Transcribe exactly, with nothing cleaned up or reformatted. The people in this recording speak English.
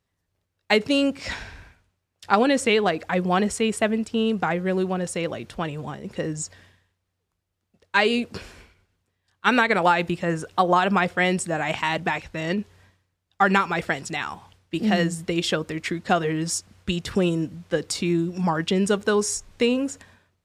I think I want to say like, I want to say seventeen, but I really want to say like twenty-one, because I, I'm not going to lie, because a lot of my friends that I had back then are not my friends now, because mm-hmm. they showed their true colors between the two margins of those things.